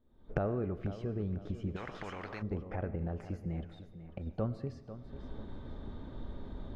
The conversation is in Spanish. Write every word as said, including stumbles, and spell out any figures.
Dado del oficio de inquisidor por orden del cardenal Cisneros. Entonces